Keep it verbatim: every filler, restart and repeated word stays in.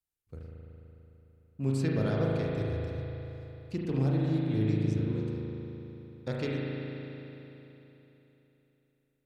مجھ سے برابر کہتے رہتے ہیں کہ تمہارے لیے ایک لیڈی کی ضرورت ہے، اکیلے